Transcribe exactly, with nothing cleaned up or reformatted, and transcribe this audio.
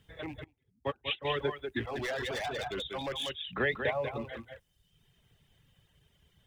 Or that, you know, we actually have it. There's so much great talent.